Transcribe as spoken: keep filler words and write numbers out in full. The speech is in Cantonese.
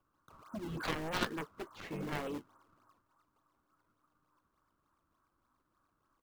異常壓力的處理